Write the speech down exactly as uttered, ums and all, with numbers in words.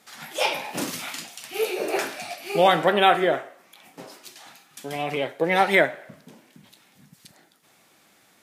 Lauren, bring it out here. Bring it out here. Bring it out here.